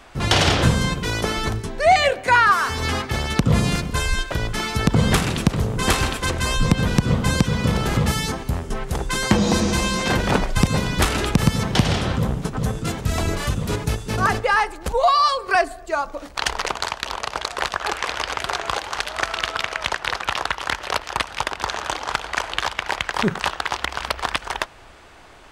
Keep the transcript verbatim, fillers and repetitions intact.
Растяпа.